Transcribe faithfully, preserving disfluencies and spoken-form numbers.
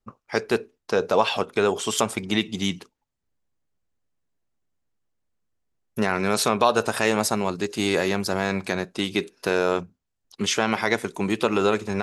حتة توحد كده، وخصوصا في الجيل الجديد. يعني مثلا بقعد اتخيل مثلا والدتي ايام زمان كانت تيجي ت- مش فاهمة حاجة في الكمبيوتر لدرجة